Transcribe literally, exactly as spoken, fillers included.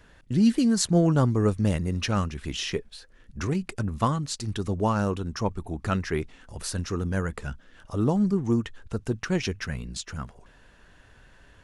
Leaving a small number of men in charge of his ships, Drake advanced into the wild and tropical country of Central America along the route that the treasure trains travel.